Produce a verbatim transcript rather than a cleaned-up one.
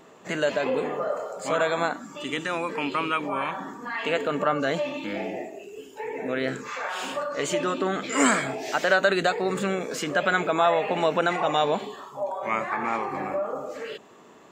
Tila tagbo. Suara kama. Tiketnya mau confirm tagbo. Tiket confirm dai. Boria. Esi do tung atar-atar kita kum sing sinta panam kamawo, kum panam kamawo. Wah, kamawo kamawo.